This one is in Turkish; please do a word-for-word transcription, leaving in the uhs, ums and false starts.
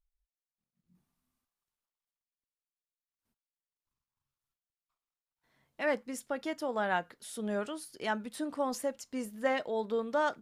Evet, biz paket olarak sunuyoruz. Yani bütün konsept bizde olduğunda